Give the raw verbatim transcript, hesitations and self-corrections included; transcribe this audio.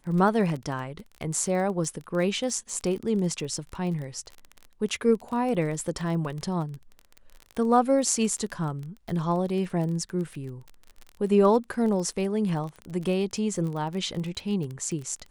Her mother had died, and Sarah was the gracious, stately mistress of Pinehurst, which grew quieter as the time went on. The lovers ceased to come, and holiday friends grew few. With the old colonel's failing health, the gaieties and lavish entertaining ceased.